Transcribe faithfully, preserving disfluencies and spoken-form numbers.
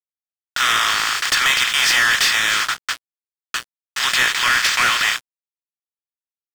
to make it easier to look at large file names.